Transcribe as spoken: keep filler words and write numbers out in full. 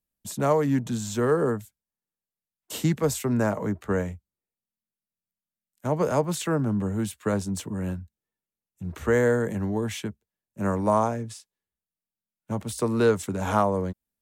It's not what you deserve. Keep us from that, we pray. Help, help us to remember whose presence we're in, in prayer, in worship, in our lives. Help us to live for the hallowing